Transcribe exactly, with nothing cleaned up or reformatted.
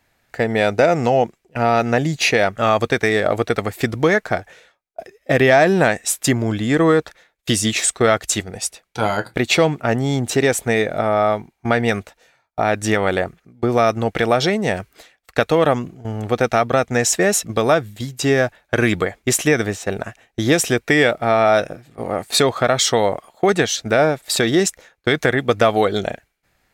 да, но а, наличие а, вот, этой, вот этого фидбэка реально стимулирует физическую активность. Так. Причем они интересный а, момент а, делали. Было одно приложение, в котором вот эта обратная связь была в виде рыбы. И, следовательно, если ты а, все хорошо ходишь, да, все есть, то эта рыба довольная.